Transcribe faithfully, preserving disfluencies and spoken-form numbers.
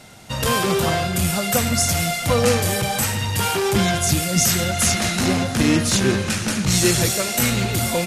行拢是宝，以前的城市也白笑，你的海港因风